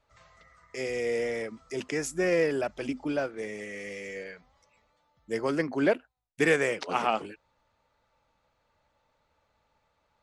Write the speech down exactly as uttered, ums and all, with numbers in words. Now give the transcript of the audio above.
eh, el que es de la película de, de Golden Cooler, diré de Golden Ajá. Cooler.